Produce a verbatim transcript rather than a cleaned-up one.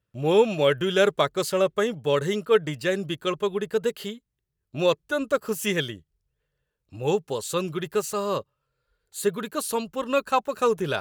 ମୋ ମଡ୍ୟୁଲାର ପାକଶାଳା ପାଇଁ ବଢ଼େଇଙ୍କ ଡିଜାଇନ୍ ବିକଳ୍ପଗୁଡ଼ିକ ଦେଖି ମୁଁ ଅତ୍ୟନ୍ତ ଖୁସି ହେଲି। ମୋ ପସନ୍ଦଗୁଡ଼ିକ ସହ ସେଗୁଡ଼ିକ ସମ୍ପୂର୍ଣ୍ଣ ଖାପ ଖାଉଥିଲା।